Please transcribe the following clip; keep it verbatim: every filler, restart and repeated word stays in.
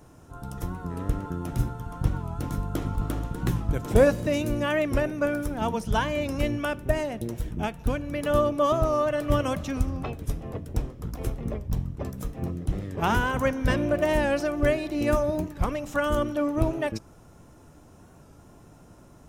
The first thing I remember, I was lying in my bed. I couldn't be no more than one or two. I remember there's a radio coming from the room next.